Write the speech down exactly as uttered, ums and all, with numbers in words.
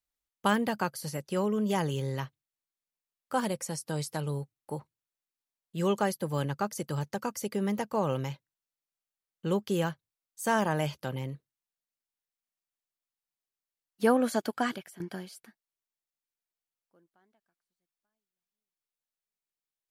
Pandakaksoset joulun jäljillä. kahdeksastoista luukku. Julkaistu vuonna kaksituhattakaksikymmentäkolme. Lukija Saara Lehtonen. Joulusatu kahdeksantoista.